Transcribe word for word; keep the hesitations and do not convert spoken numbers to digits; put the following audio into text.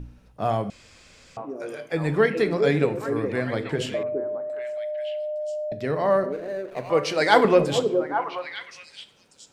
Um, and the great thing, you know, for a band like Kiss, there are a bunch of, like, I would love to.